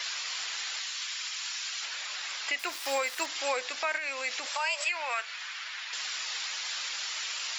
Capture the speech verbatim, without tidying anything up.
Ты тупой, тупой, тупорылый, тупой идиот.